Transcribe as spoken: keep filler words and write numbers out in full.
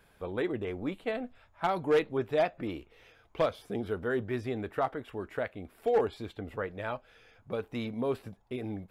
The Labor Day weekend? How great would that be? Plus, things are very busy in the tropics. We're tracking four systems right now, but the most in